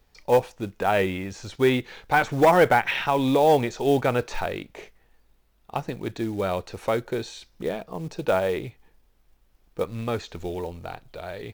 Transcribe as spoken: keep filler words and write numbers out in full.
of the days, as we perhaps worry about how long it's all going to take, I think we'd do well to focus, yeah, on today, but most of all on that day.